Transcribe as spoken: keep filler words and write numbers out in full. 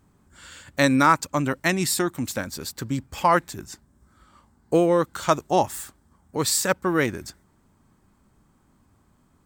and not under any circumstances to be parted or cut off or separated